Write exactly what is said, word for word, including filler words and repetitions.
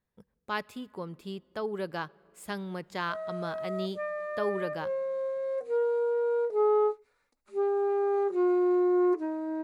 ꯄꯥꯊꯤ ꯀꯣꯝꯊꯤ ꯇꯧꯔꯒ ꯁꯪ ꯃꯆꯥ ꯑꯃ ꯑꯅꯤ ꯇꯧꯔꯒ